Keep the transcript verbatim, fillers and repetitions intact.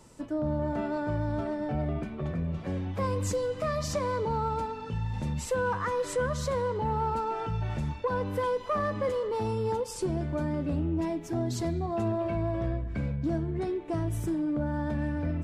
多感情干什么？说爱说什么？我在课本里没有学过恋爱做什么。有人告诉我